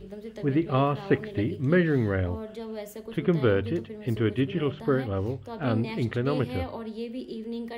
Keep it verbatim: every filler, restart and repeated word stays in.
with the R sixty measuring rail to convert it into a digital spirit level and inclinometer.